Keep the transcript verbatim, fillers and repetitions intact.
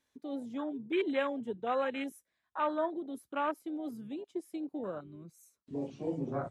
de um bilhão de dólares ao longo dos próximos vinte e cinco anos. Nós somos a